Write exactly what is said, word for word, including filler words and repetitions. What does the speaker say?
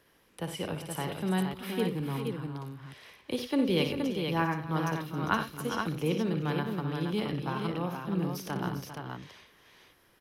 dass ihr euch Zeit für mein Profil genommen habt. Ich bin Birgit, Jahrgang neunzehnhundertfünfundachtzig und lebe mit meiner Familie in Warendorf im Münsterland.